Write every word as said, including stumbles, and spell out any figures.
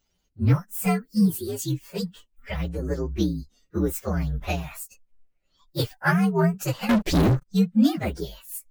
"Not so easy as you think," cried the little bee who was flying past. "If I want to help you, you'd never guess.